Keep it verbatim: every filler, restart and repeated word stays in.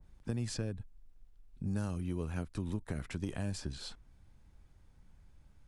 Then he said, "Now you will have to look after the asses."